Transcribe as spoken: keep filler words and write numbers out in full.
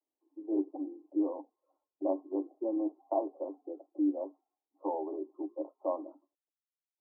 desmintió las versiones falsas vertidas sobre su persona.